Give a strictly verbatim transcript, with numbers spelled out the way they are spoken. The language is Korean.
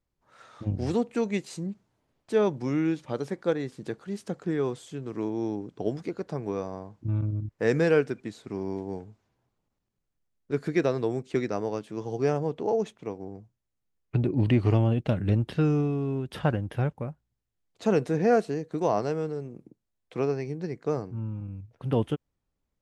음. 우도 쪽이 진짜 물 바다 색깔이 진짜 크리스탈 클리어 수준으로 너무 깨끗한 거야. 음. 에메랄드 빛으로. 근데 그게 나는 너무 기억이 남아가지고 거기 한번 또 가고 싶더라고. 근데 우리 그러면 일단 렌트, 차 렌트 할 거야? 차 렌트 해야지. 그거 안 하면은 돌아다니기 힘드니까. 음. 근데 어차피